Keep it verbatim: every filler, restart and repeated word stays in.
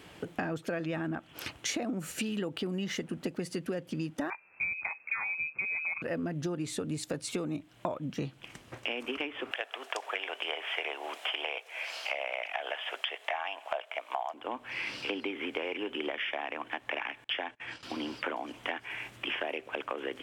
australiana. C'è un filo che unisce tutte queste tue attività? Maggiori soddisfazioni oggi? Eh, direi soprattutto quello di essere utile eh, alla società in qualche modo e il desiderio di lasciare una traccia, un'impronta, di fare qualcosa di